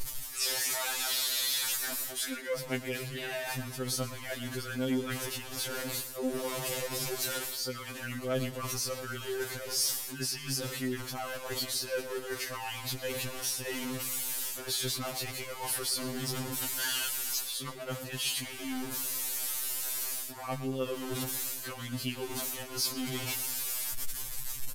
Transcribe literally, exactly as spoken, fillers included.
I'm just gonna go with my gut here and throw something at you because I know you like to keep this room so, and I'm glad you brought this up earlier because this is a period of time, like you said, where they're trying to make him a thing, but it's just not taking off for some reason. So I'm gonna pitch to you Rob Lowe going heel in this movie.